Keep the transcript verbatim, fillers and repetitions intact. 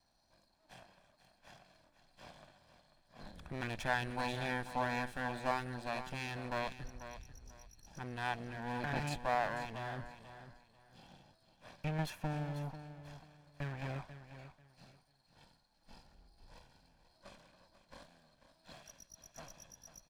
I'm gonna try and wait here for you for as long as I can, but I'm not in a really good spot right now. It was full. There we go.